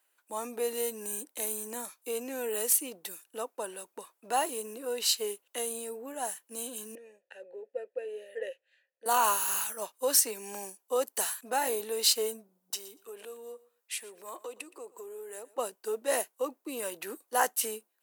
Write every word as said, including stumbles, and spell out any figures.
Pọ́nbélé ni ẹyin náà, inú rẹ̀ sì dùn lọ́pọ̀lọpọ̀. Báyìí ni ó ṣe ẹyin wúrà ní inú àgò pẹ́pẹ́yẹ rẹ̀ láàárọ̀, ó sì mú un, ó tà á. Báyìí ló ṣe di olówó, ṣùgbọ́n ojú kòkòrò rẹ̀ pọ̀ tó bẹ́ẹ̀ ó gbìyànjú láti